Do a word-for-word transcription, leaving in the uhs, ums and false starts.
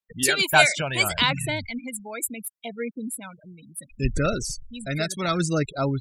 Yep, to be fair, Johnny his Ive. accent and his voice makes everything sound amazing. It does. He's and that's what I was like. I was